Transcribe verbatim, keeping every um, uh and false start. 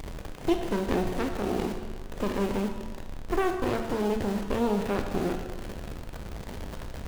If something's happening, then I guess, but also if only those things happening.